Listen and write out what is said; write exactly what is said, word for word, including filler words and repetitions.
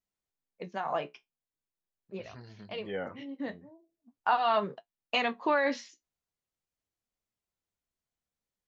It's not like, you know, anyway. Yeah. um, and of course,